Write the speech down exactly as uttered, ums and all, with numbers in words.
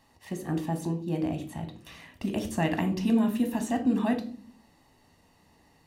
fürs Anfassen hier in der Echtzeit. Die Echtzeit, ein Thema, vier Facetten. Heute